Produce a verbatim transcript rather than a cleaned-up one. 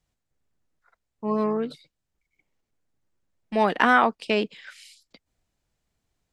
Uy, mol. Ah, ok.